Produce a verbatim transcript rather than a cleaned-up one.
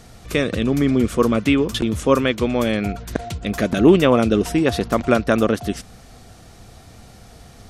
Que en un mismo informativo se informe cómo en, en Cataluña o en Andalucía se están planteando restricciones